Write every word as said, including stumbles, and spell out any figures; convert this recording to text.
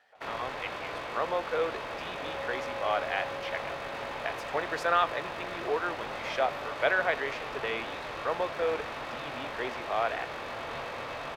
Um, and use promo code D B Crazy Pod at checkout. That's twenty percent off anything you order when you shop for better hydration today using promo code D B Crazy Pod at